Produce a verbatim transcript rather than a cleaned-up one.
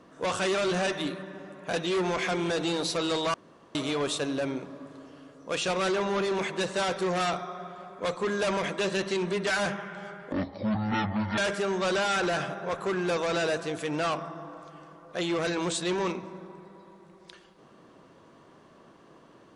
وخير الهدي هدي محمد صلى الله عليه وسلم، وشر الأمور محدثاتها، وكل محدثة بدعة، وكل بدعة ضلالة، وكل ضلالة في النار. أيها المسلمون،